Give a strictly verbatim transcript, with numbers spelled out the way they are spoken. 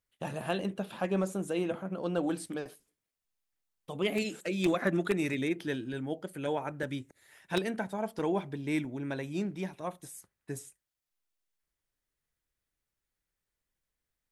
يعني هل انت في حاجه مثلا زي لو احنا قلنا ويل سميث، طبيعي اي واحد ممكن يريليت لل- للموقف اللي هو عدى بيه. هل انت هتعرف تروح بالليل والملايين دي هتعرف تس... تس...